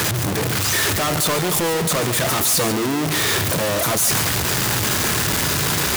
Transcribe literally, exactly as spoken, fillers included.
بوده. در تاریخ و تاریخ افسانه‌ای از